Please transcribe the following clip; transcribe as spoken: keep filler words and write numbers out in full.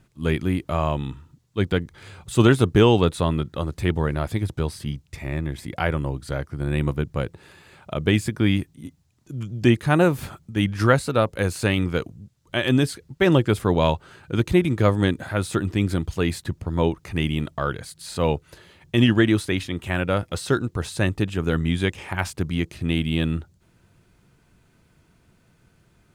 lately. Um, like the so there's a bill that's on the on the table right now. I think it's Bill C ten or C. I don't know exactly the name of it, but uh, basically they kind of they dress it up as saying that, and it's been like this for a while. The Canadian government has certain things in place to promote Canadian artists. So any radio station in Canada, a certain percentage of their music has to be a Canadian